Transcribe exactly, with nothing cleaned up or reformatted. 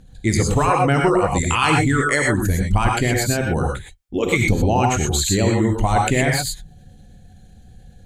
is a proud member of the I Hear Everything Podcast Network. Looking to launch or scale your podcast?